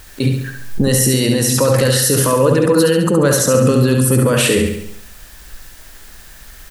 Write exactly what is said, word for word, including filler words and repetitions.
nesse, nesse podcast que você falou, e depois a gente conversa para eu dizer o que foi que eu achei.